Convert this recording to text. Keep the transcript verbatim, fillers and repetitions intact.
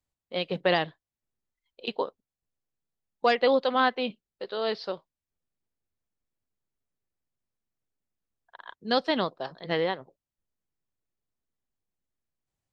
Tienes que esperar. ¿Y cu- cuál te gustó más a ti de todo eso? No se nota, en realidad no.